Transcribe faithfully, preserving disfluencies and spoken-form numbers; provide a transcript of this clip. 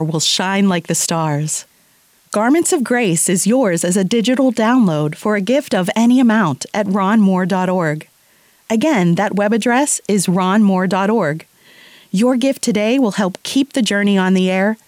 will shine like the stars. Garments of Grace is yours as a digital download for a gift of any amount at ron moore dot org. Again, that web address is ron moore dot org. Your gift today will help keep the journey on the air